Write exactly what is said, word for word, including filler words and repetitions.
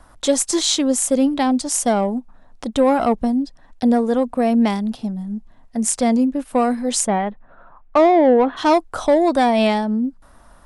Just as she was sitting down to sew, the door opened, and a little gray man came in, and standing before her said, "Oh, how cold I am!"